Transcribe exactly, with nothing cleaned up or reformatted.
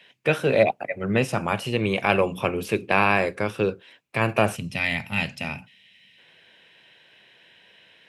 ก็คือเอไอมันไม่สามารถที่จะมีอารมณ์ความรู้สึกได้ก็คือการตัดสินใจอะอาจจะ